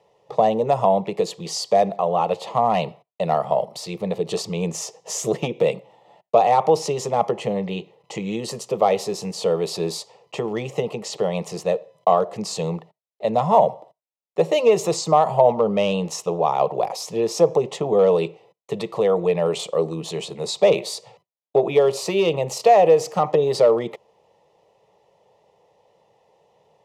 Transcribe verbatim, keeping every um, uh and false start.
playing in the home because we spend a lot of time in our homes, even if it just means sleeping. But Apple sees an opportunity to use its devices and services to rethink experiences that are consumed in the home. The thing is, the smart home remains the Wild West. It is simply too early to declare winners or losers in the space. What we are seeing instead is companies are re-